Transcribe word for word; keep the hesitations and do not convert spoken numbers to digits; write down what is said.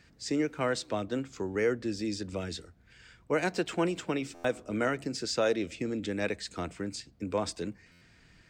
Senior Correspondent for Rare Disease Advisor. We're at the twenty twenty-five American Society of Human Genetics Conference in Boston,